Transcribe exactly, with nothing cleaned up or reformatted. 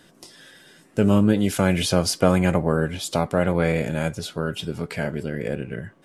The moment you find yourself spelling out a word, stop right away and add this word to the vocabulary editor.